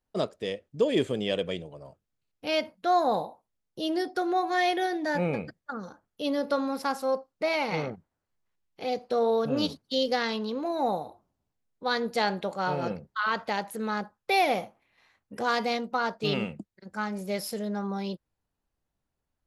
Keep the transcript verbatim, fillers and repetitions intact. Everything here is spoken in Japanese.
なくて、どういうふうにやればいいのかな。えっと、犬友がいるんだったうん。ら、犬友誘っうて、ん。えっと、うにひきん。以外にも、ワンちゃんとうかがガん。ーって集まって、ガーデンパーティーみたうん。いな感じでするのもいい